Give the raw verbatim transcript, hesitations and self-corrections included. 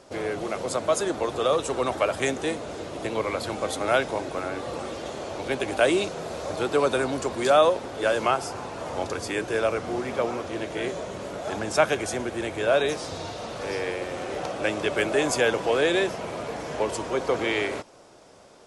Que algunas cosas pasen y por otro lado yo conozco a la gente y tengo relación personal con, con, el, con gente que está ahí, entonces tengo que tener mucho cuidado y además como presidente de la República uno tiene que, el mensaje que siempre tiene que dar es eh, la independencia de los poderes, por supuesto que